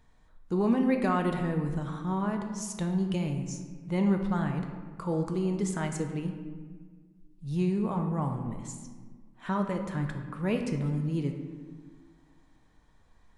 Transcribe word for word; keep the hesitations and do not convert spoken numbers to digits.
The woman regarded her with a hard, stony gaze, then replied, coldly and decisively, "You are wrong, miss." How that title grated on Anita.